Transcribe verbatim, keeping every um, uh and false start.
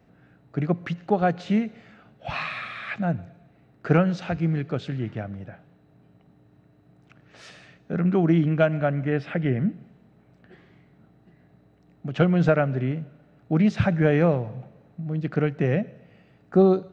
그리고 빛과 같이 환한 그런 사귐일 것을 얘기합니다. 여러분도 우리 인간관계의 사귐, 뭐 젊은 사람들이 우리 사귀어요. 뭐 이제 그럴 때 그